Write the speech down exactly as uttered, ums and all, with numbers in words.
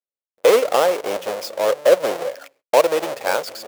A I agents are everywhere, automating tasks